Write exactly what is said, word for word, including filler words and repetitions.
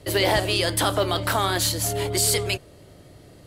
It's way heavy on top of my conscience. This shit make